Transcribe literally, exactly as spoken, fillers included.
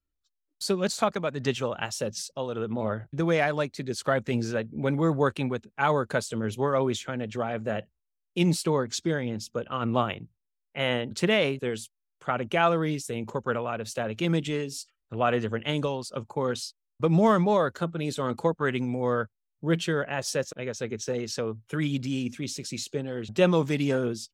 So let's talk about the digital assets a little bit more. The way I like to describe things is that when we're working with our customers, we're always trying to drive that in-store experience, but online. And today there's product galleries. They incorporate a lot of static images, a lot of different angles, of course, but more and more companies are incorporating more richer assets, I guess I could say. So three D, three sixty spinners, demo videos,